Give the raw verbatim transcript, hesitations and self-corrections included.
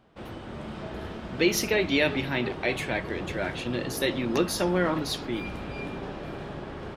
The basic idea behind eye tracker interaction is that you look somewhere on the screen.